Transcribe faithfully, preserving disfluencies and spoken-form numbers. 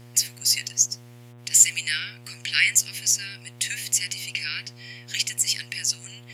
es fokussiert ist. Das Seminar Compliance Officer mit TÜV-Zertifikat richtet sich an Personen,